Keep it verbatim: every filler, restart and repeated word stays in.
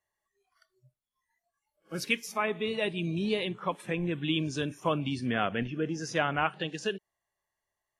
Und es gibt zwei Bilder, die mir im Kopf hängen geblieben sind von diesem Jahr. Wenn ich über dieses Jahr nachdenke, es sind